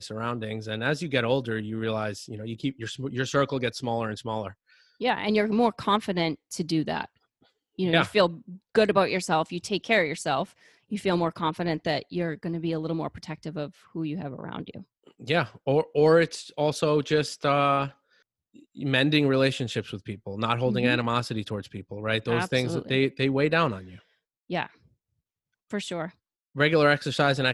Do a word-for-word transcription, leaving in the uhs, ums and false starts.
surroundings. And as you get older, you realize, you know, you keep your, your circle gets smaller and smaller. Yeah. And you're more confident to do that. You know, yeah. you feel good about yourself. You take care of yourself. You feel more confident that you're going to be a little more protective of who you have around you. Yeah. Or, or it's also just, uh, mending relationships with people, not holding mm-hmm. animosity towards people, right? Those Absolutely. things, they, they weigh down on you. Yeah, for sure. Regular exercise and